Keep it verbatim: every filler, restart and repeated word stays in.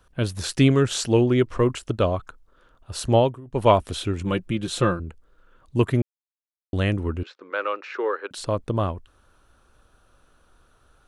As the steamer slowly approached the dock, a small group of officers might be discerned, looking landward as the men on shore had sought them out.